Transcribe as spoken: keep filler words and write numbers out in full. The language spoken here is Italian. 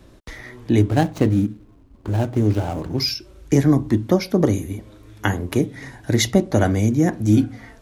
Le braccia di Plateosaurus erano piuttosto brevi, anche rispetto alla media di